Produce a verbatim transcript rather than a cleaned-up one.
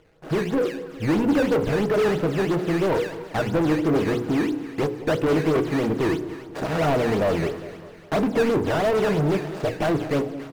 నిద్ర ఎందుకంటే భయంకరమైన శబ్దం చేస్తుందో అర్థం చేస్తున్న వ్యక్తి ఎంత తేలిక వచ్చినందుకు చాలా ఆనందంగా ఉంది. అది కొన్ని వేలాదిగా మమ్మల్ని సత్తాయిస్తాం.